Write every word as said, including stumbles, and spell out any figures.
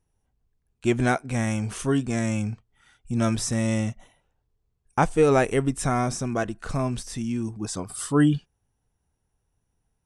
giving out game, free game. You know what I'm saying? I feel like every time somebody comes to you with some free